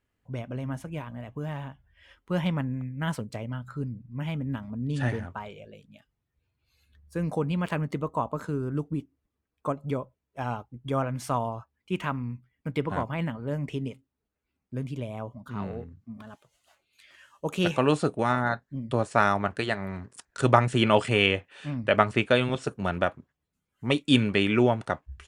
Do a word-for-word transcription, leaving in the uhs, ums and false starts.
แบบอะไรมาสักอย่างนั่นแหละเพื่อเพื่อให้มันน่าสนใจมากขึ้นไม่ให้มันหนังมันนิ่งเกินไปอะไรเงี้ยซึ่งคนที่มาทำดนตรีประกอบก็คือลูกวิดกอตยอยอรันซอที่ทำดนตรีประกอบให้หนังเรื่องเทเน็ตเรื่องที่แล้วของเขามารับโอเคแต่ก็รู้สึกว่าตัวซาวมันก็ยังคือบางซีนโอเคแต่บางซีนก็ยังรู้สึกเหมือนแบบไม่อินไปร่วมกับ